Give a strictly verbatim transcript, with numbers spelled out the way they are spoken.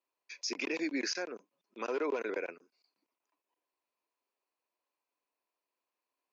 Si quieres vivir sano, madruga en el verano.